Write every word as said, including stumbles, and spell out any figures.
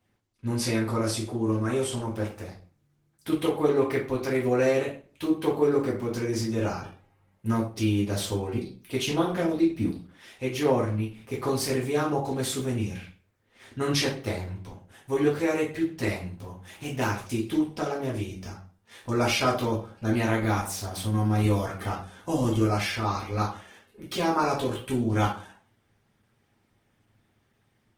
Non sei ancora sicuro, ma io sono per te. Tutto quello che potrei volere, tutto quello che potrei desiderare. Notti da soli che ci mancano di più e giorni che conserviamo come souvenir. Non c'è tempo, voglio creare più tempo e darti tutta la mia vita. Ho lasciato la mia ragazza, sono a Maiorca, odio lasciarla, chiama la tortura.